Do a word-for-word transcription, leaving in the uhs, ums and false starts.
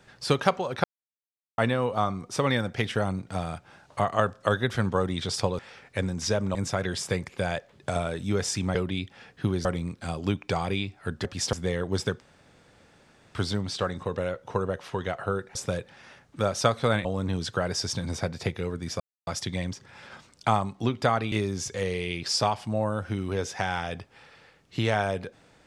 So a couple, a couple I know um, somebody on the Patreon, uh, our, our our good friend Brody just told us, and then Zeb insiders think that uh, U S C Miami, who is starting uh, Luke Doty or Dippy starts there, was their presumed starting quarterback quarterback before he got hurt. So that the South Carolina Nolan, who was a grad assistant, has had to take over these last two games. Um, Luke Doty is a sophomore who has had he had